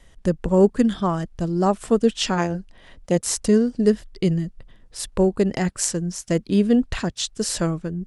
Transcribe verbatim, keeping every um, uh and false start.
The broken heart, the love for the child that still lived in it, spoke in accents that even touched the servant.